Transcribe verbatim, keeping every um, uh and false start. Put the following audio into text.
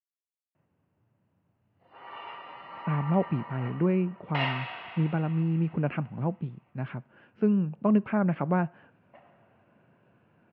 ตามเล่าปี่ไปด้วยความมีบารมีมีคุณธรรมของเล่าปี่นะครับซึ่งต้องนึกภาพนะครับว่า